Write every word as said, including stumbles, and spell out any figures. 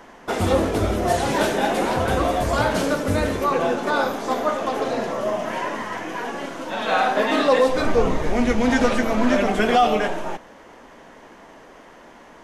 ಮುಂಜಿ ಮುಂಜಿ ತೋರಿಸಿ ಮುಂಜಿ ತೋರಿಸಿ